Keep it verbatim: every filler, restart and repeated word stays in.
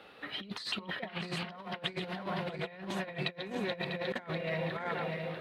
heat stroke and is now very known as